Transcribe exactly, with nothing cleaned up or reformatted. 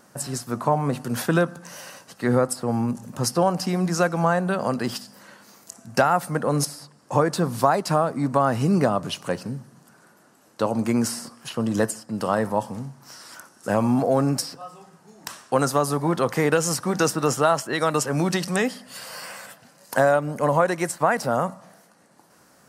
Herzliches Willkommen, ich bin Philipp, ich gehöre zum Pastorenteam dieser Gemeinde und ich darf mit uns heute weiter über Hingabe sprechen. Darum ging es schon die letzten drei Wochen. Ähm, und, und es war so gut, okay, das ist gut, dass du das sagst, Egon, das ermutigt mich. Ähm, und heute geht es weiter